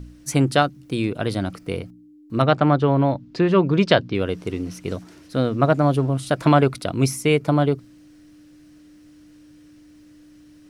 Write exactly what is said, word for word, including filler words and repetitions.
煎茶っていうあれじゃなくて勾玉状の通常グリ茶って言われてるんですけど、その勾玉状をした玉緑茶、無脂性玉緑